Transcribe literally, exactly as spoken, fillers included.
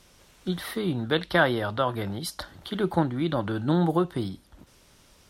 Il fait une belle carrière d'organiste qui le conduit dans de nombreux pays.